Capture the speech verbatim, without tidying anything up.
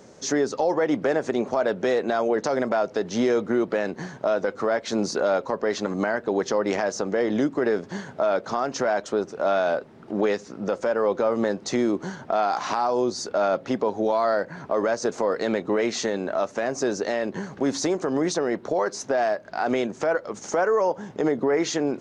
Industry is already benefiting quite a bit. Now we're talking about the GEO Group and uh, the Corrections uh, Corporation of America, which already has some very lucrative uh, contracts with uh, with the federal government to uh, house uh, people who are arrested for immigration offenses. And we've seen from recent reports that, I mean, fed- federal immigration